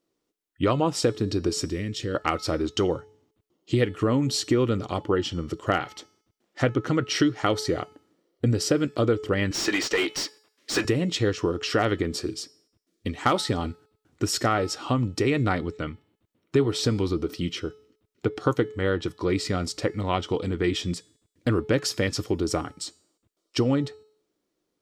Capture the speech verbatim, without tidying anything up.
Yalmoth stepped into the sedan chair outside his door. He had grown skilled in the operation of the craft, had become a true house yacht. In the seven other Thran city-states, sedan chairs were extravagances. In Halcyon, the skies hummed day and night with them. They were symbols of the future, the perfect marriage of Glaceon's technological innovations and Rebec's fanciful designs. Joined,